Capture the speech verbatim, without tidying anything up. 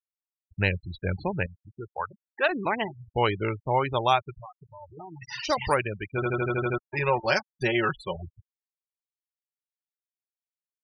Nancy Stencil. Nancy, good morning. Good morning. Boy, there's always a lot to talk about. Well, jump right in because, you know, last day or so,